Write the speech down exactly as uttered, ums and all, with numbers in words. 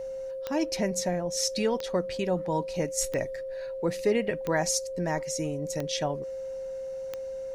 High-tensile steel torpedo bulkheads thick were fitted abreast the magazines and shell rooms.